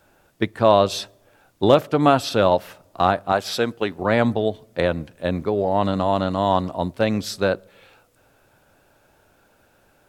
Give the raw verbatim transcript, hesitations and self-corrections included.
because left to myself, I, I simply ramble and, and go on and on and on on things that